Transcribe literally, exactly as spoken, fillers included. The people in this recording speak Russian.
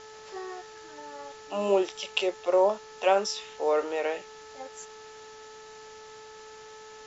мультики про трансформеры